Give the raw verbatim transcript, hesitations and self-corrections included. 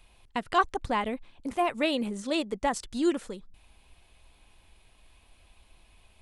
I've got the platter, and that rain has laid the dust beautifully.